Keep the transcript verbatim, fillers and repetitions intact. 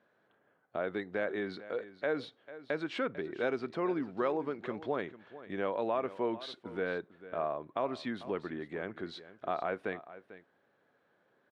I think that is uh, as as it should be. That is a totally relevant complaint. You know, a lot of folks that um, I'll just use Liberty again because I, I think